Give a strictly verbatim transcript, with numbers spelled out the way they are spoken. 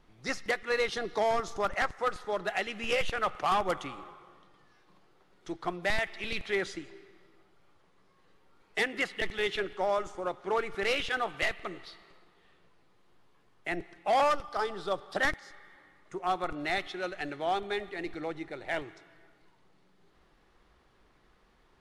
This declaration calls for efforts for the alleviation of poverty, to combat illiteracy. And this declaration calls for a proliferation of weapons and all kinds of threats to our natural environment and ecological health.